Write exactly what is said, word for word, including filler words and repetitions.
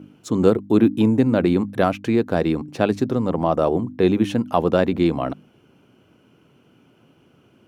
സുന്ദർ ഒരു ഇന്ത്യൻ നടിയും രാഷ്ട്രീയക്കാരിയും ചലച്ചിത്ര നിർമ്മാതാവും ടെലിവിഷൻ അവതാരികയുമാണ്.